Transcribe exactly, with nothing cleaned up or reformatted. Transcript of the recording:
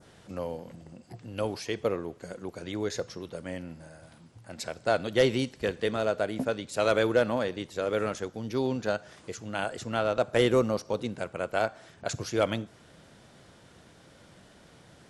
No, no ho sé, però el que, el que diu és absolutament eh, encertat. No? Ja he dit que el tema de la tarifa s'ha de veure, no? He dit s'ha de veure en el seu conjunt, és una, és una dada, però no es pot interpretar exclusivament